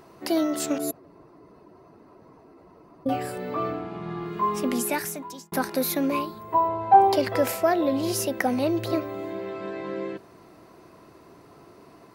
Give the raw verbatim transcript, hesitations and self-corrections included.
C'est bizarre cette histoire de sommeil. Quelquefois, le lit, c'est quand même bien.